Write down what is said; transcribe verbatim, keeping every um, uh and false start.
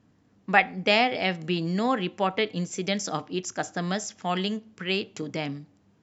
but there have been no reported incidents of its customers falling prey to them